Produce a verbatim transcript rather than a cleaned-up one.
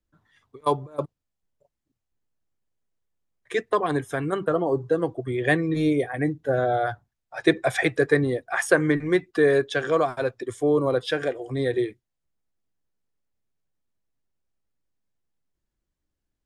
ويقعد بقى. اكيد طبعا الفنان طالما قدامك وبيغني، يعني انت هتبقى في حتة تانية احسن من مية تشغله على التليفون ولا تشغل اغنية ليه.